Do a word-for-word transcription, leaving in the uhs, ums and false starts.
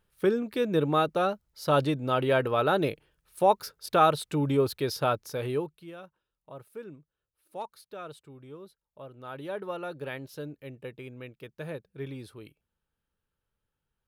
Film के निर्माता साजिद नाडियाडवाला ने फ़ॉक्स स्टार स्टूडियोज़ के साथ सहयोग किया और फ़िल्म फ़ॉक्स स्टार स्टूडियोज़ और नाडियाडवाला ग्रैंडसन एंटरटेनमेंट के तहत रिलीज़ हुई।